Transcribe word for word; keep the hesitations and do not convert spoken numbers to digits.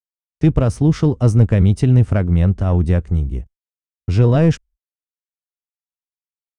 Ты прослушал ознакомительный фрагмент аудиокниги. Желаешь